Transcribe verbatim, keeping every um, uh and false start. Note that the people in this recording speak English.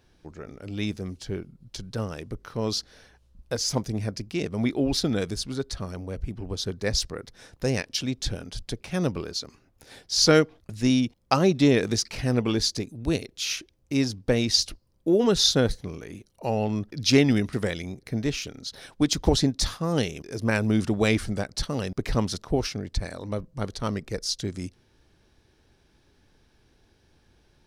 children and leave them to, to die because uh, something had to give. And we also know this was a time where people were so desperate, they actually turned to cannibalism. So the idea of this cannibalistic witch is based almost certainly on genuine prevailing conditions, which of course in time, as man moved away from that time, becomes a cautionary tale. And by, by the time it gets to the